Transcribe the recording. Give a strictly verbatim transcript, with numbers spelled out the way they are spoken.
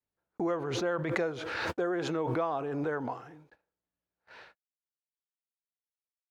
whoever's there, because there is no God in their mind.